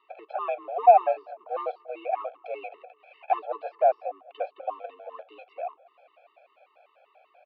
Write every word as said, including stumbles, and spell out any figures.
The time warners must be outdated, as we'll discuss in just a moment.